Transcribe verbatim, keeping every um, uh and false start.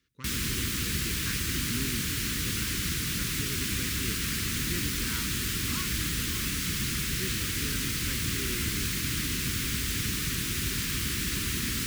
quase sexta-feira a gente vai ter dia de graça, sexta-feira a gente vai ter